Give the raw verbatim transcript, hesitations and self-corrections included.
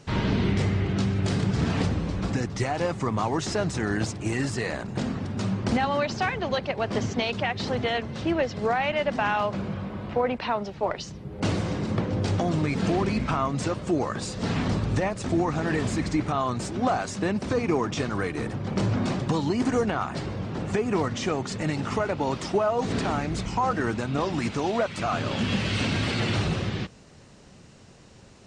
The data from our sensors is in. Now, when we're starting to look at what the snake actually did, he was right at about forty pounds of force. Only forty pounds of force. That's four hundred sixty pounds less than Fedor generated. Believe it or not, Fedor chokes an incredible twelve times harder than the lethal reptile.